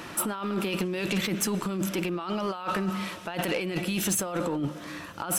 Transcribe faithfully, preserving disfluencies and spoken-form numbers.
Maßnahmen gegen mögliche zukünftige Mangellagen bei der Energieversorgung. Als